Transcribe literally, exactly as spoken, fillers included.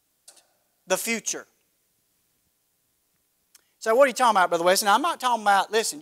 the future. So what are you talking about, Brother Weston? Now, I'm not talking about, listen,